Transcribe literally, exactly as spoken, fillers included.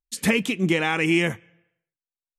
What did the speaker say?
Just take it and get out of here.